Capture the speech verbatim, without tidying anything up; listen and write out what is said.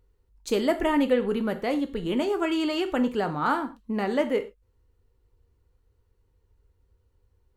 செல்லப்பிராணிகள் உரிமத்தை இப்ப இணைய வழியிலேயே பண்ணிக்கலாமா? நல்லது.